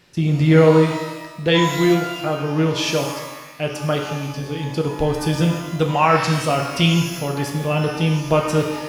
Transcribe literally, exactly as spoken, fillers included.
in the early, they will have a real shot at making it into the, into the postseason. The margins are thin for this Milano team, but uh,